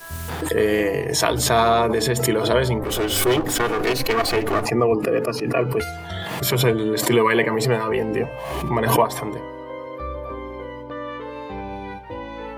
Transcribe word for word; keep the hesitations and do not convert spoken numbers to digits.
eh, salsa de ese estilo, ¿sabes? Incluso el swing, ¿sabes lo que es? Que vas ahí haciendo volteretas y tal, pues eso es el estilo de baile que a mí se me da bien, tío. Manejo bastante.